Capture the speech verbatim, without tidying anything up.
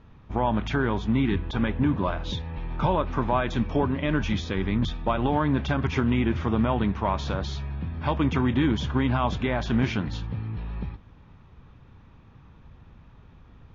raw materials needed to make new glass. Cullet provides important energy savings by lowering the temperature needed for the melting process, helping to reduce greenhouse gas emissions.